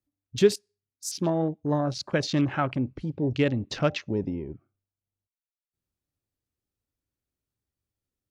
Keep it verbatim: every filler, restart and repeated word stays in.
just small last question. How can people get in touch with you?